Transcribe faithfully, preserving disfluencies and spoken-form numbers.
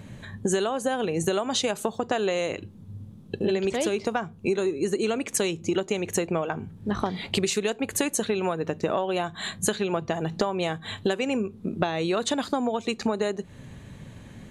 זה לא עוזר לי, זה לא מה שיהפוך אותה ל... למקצועית טובה. היא לא, היא לא מקצועית, היא לא תהיה מקצועית מעולם. נכון. כי בשביל להיות מקצועית צריך ללמוד את התיאוריה, צריך ללמוד את האנטומיה, להבין עם בעיות שאנחנו אמורות להתמודד,